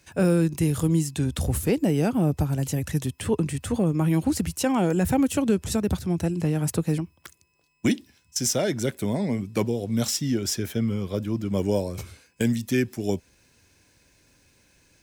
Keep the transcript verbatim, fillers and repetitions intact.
Euh, des remises de trophées d'ailleurs euh, par la directrice du Tour, du tour euh, Marion Rousse. Et puis tiens, euh, la fermeture de plusieurs départementales d'ailleurs à cette occasion. Oui, c'est ça, exactement. D'abord, merci C F M Radio de m'avoir invité pour